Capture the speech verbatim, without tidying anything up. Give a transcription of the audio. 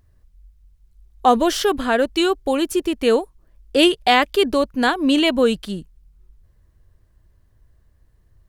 অবশ্য ভারতীয় পরিচিতিতেও এই একই দ্যোতনা মিলে বই কী